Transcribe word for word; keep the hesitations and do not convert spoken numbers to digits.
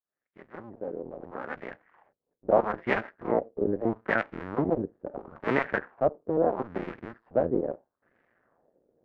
Vidare om man gör det. Dagens gäst var Ulrika Nielsen. Hon är författare och bor i Sverige.